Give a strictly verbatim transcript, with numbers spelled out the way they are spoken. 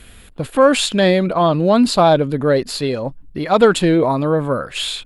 The first named on one side of the Great Seal, the other two on the reverse.